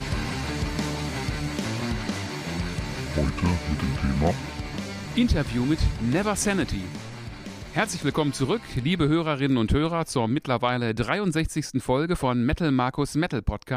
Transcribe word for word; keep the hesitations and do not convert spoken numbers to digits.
Heute mit dem Thema Interview mit Never Sanity. Herzlich willkommen zurück, liebe Hörerinnen und Hörer, zur mittlerweile dreiundsechzigsten Folge von Metal Markus Metal Podcast.